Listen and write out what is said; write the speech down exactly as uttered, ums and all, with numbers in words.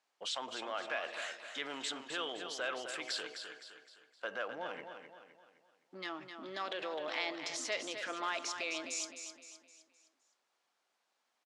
or something like that. Give him some pills, that'll fix it. But that won't. No, not at all. And certainly from my experience,